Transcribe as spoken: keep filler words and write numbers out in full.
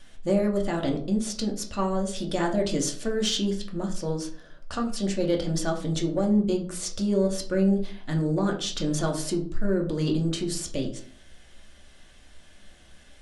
There, without an instant's pause, he gathered his fur-sheathed muscles, concentrated himself into one big steel spring, and launched himself superbly into space.